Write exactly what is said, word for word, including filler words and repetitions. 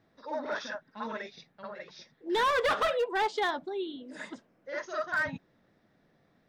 Oh, Russia! I want to eat you. I want to eat you. No, don't eat Russia, please. It's so tiny.